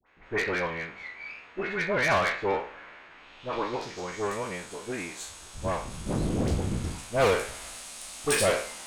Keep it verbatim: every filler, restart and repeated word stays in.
pickly onions, which was very nice, but not what I'm looking for in growing onions, but these, wow, now it, this out.